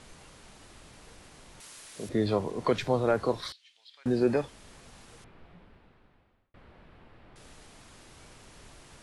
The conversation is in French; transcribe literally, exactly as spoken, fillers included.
Ok, genre, quand tu penses à la Corse, tu penses pas à des odeurs?